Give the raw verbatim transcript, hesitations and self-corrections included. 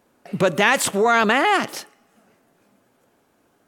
But that's where I'm at.